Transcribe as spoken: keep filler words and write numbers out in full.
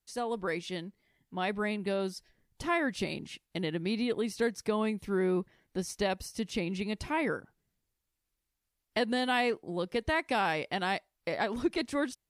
celebration, my brain goes, tire change, and it immediately starts going through the steps to changing a tire. And then I look at that guy, and I I look at George